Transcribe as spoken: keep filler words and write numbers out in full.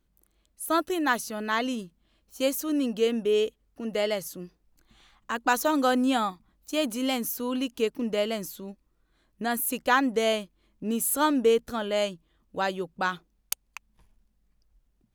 Centre national fiesu ningembe kundelesu. Akpasongonio fiedilensu like kundelensu. Nansikande nisambe tranley wayokpa.